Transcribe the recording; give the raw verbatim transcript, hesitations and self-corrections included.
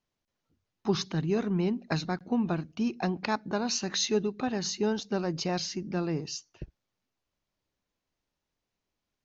Posteriorment es va convertir en cap de la secció d'operacions de l'Exèrcit de l'Est.